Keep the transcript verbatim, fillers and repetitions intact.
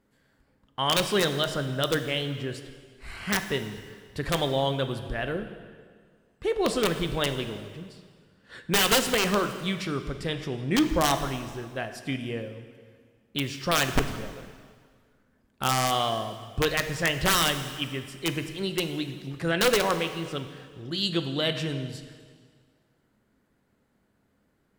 Honestly, unless another game just happened to come along that was better, people are still going to keep playing League of Legends. Now, this may hurt future potential new properties that that studio is trying to put together. Uh, but at the same time, if it's if it's anything, because I know they are making some League of Legends